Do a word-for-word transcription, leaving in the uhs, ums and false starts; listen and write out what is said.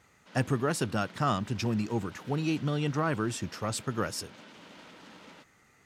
at Progressive dot com to join the over twenty-eight million drivers who trust Progressive.